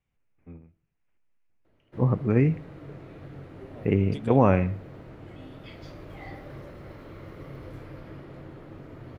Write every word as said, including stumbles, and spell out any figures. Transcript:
Ừm. Cũng hợp lý. Thì Chỉ đúng có rồi.